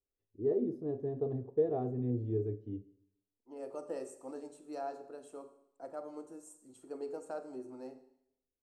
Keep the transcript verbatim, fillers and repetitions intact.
E é isso, né? Tentando recuperar as energias aqui. E acontece, quando a gente viaja pra show, acaba muitas, a gente fica meio cansado mesmo, né?